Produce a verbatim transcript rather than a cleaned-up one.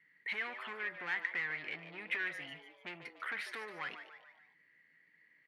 Pale-colored blackberry in New Jersey named Crystal White.